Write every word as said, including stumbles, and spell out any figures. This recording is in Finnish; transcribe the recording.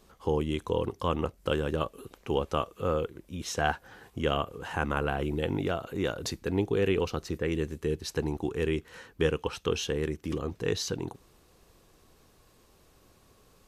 H J K:n kannattaja ja tuota, ö, isä ja hämäläinen ja, ja sitten niin kuin eri osat siitä identiteetistä niin kuin eri verkostoissa ja eri tilanteissa. Niin kuin.